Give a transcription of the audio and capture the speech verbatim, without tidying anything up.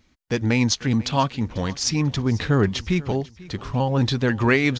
that mainstream talking points seem to encourage people to crawl into their graves